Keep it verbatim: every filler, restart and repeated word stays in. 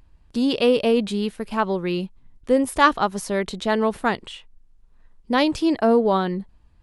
D A A G for cavalry, then staff officer to General French. nineteen oh one